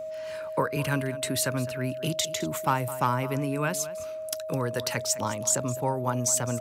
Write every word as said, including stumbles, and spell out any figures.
or eight hundred, two seven three, eight two five five in the U S, or the text line seven four one seven